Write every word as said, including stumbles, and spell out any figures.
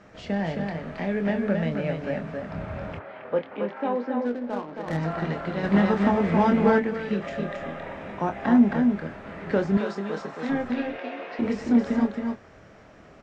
Child, I remember many of them. But with thousands of songs that I have collected, I have never found one word of hatred or anger, because music was a therapy. I think it's something, something of